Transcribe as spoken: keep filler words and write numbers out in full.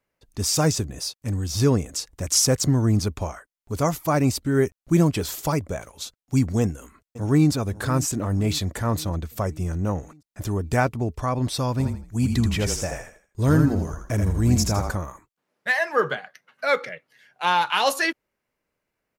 decisiveness, and resilience that sets Marines apart. With our fighting spirit, we don't just fight battles, we win them. Marines are the constant our nation counts on to fight the unknown. And through adaptable problem solving, we, we do, do just that. Learn more at marines dot com. And we're back. Okay. Uh, I'll say